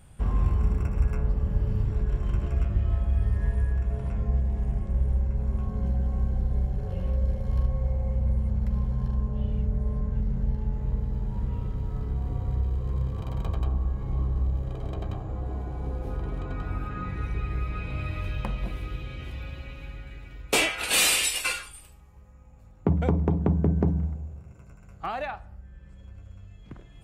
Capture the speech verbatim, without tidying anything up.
ആരാ?